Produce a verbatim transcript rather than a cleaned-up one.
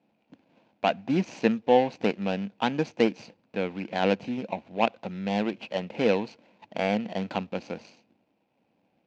But this simple statement understates the reality of what a marriage entails and encompasses.